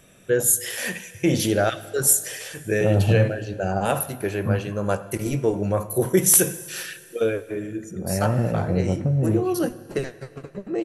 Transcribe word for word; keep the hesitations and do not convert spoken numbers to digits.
E girafas, né? A gente já Aham. imagina a África, já imagina uma tribo, alguma coisa. Mas o É, safari aí, exatamente. curioso, realmente.